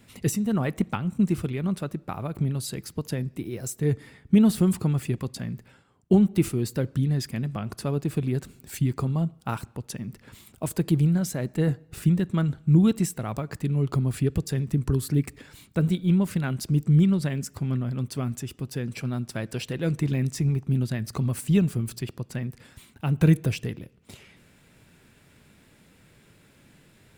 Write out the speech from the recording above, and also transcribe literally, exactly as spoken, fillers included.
Es sind erneut die Banken, die verlieren, und zwar die BAWAG minus sechs Prozent, die Erste minus fünf Komma vier Prozent. Und die voestalpine ist keine Bank zwar, aber die verliert vier Komma acht Prozent. Auf der Gewinnerseite findet man nur die Strabag, die null Komma vier Prozent im Plus liegt, dann die Immofinanz mit minus eins Komma neunundzwanzig Prozent schon an zweiter Stelle und die Lenzing mit minus eins Komma vierundfünfzig Prozent an dritter Stelle.